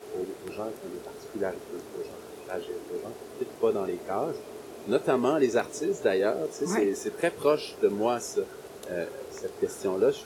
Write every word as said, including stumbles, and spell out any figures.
aux, aux gens qui ont des particularités, aux gens qui sont fragiles, aux gens qui ne fitent pas dans les cases, notamment les artistes d'ailleurs. Tu sais, ouais. c'est, c'est très proche de moi, ça, euh, cette question-là. Je